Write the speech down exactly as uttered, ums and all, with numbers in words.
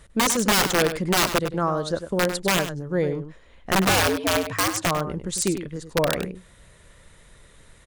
Missus Mountjoy could not but acknowledge that Florence was in the room, and then Harry passed on in pursuit of his quarry.